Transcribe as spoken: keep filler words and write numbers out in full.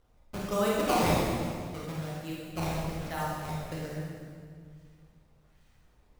Cô ấy có thể được người yêu ta từ